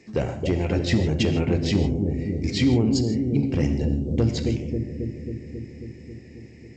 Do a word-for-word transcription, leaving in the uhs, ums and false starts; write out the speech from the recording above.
Da generaziun a generaziun ils giuvens imprendan dals vegl.